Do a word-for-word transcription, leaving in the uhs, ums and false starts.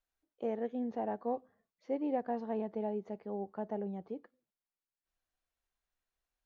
Herrigintzarako zer irakasgai atera ditzakegu Kataluniatik?